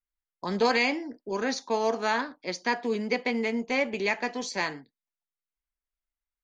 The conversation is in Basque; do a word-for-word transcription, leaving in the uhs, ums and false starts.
Ondoren, Urrezko Horda estatu independente bilakatu zen.